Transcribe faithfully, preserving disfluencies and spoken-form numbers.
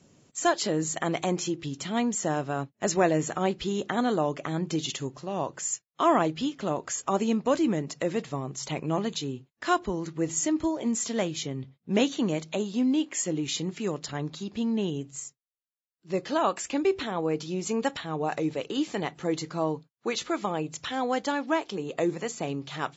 such as an N T P time server, as well as I P analog and digital clocks. Our I P clocks are the embodiment of advanced technology, coupled with simple installation, making it a unique solution for your timekeeping needs. The clocks can be powered using the Power over Ethernet protocol, which provides power directly over the same Cat